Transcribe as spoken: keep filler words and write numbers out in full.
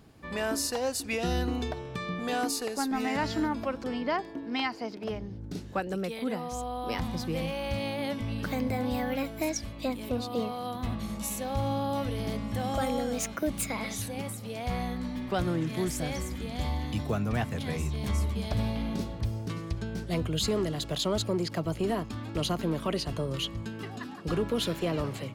Me haces bien, me haces Cuando bien. me das una oportunidad, me haces bien. Cuando me curas, me haces bien. Cuando me abrazas, me haces bien. Cuando me escuchas, cuando me impulsas y cuando me haces reír. La inclusión de las personas con discapacidad nos hace mejores a todos. Grupo Social once.